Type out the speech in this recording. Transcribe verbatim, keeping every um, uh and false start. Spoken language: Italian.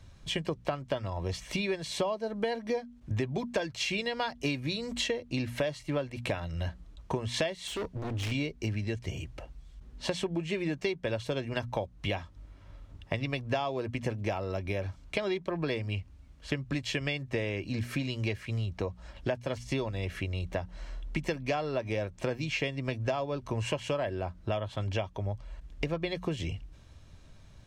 millenovecentoottantanove Steven Soderbergh debutta al cinema e vince il Festival di Cannes con Sesso, bugie e videotape. Sesso, bugie e videotape è la storia di una coppia, Andie MacDowell e Peter Gallagher, che hanno dei problemi. Semplicemente il feeling è finito, l'attrazione è finita. Peter Gallagher tradisce Andie MacDowell con sua sorella, Laura San Giacomo, e va bene così.